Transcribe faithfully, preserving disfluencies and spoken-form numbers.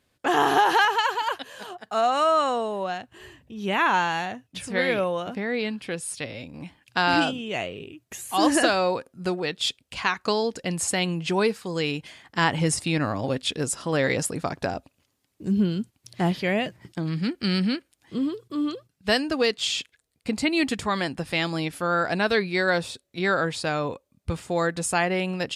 Oh, yeah, it's true. Very, very interesting. Uh, Yikes. Also, the witch cackled and sang joyfully at his funeral, which is hilariously fucked up. Mm-hmm. Accurate. Mm-hmm, mm-hmm. Mm-hmm, mm-hmm. Then the witch continued to torment the family for another year or, year or so before deciding that